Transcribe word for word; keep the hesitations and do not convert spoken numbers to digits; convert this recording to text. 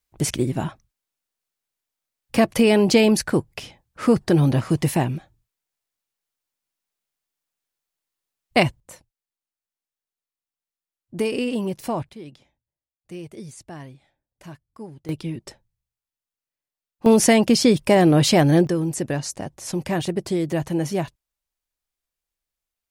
beskriva. Kapten James Cook, sjuttonhundrasjuttiofem. ett. Det är inget fartyg. Det är ett isberg. Tack gode Gud. Hon sänker kikaren och känner en duns i bröstet som kanske betyder att hennes hjärta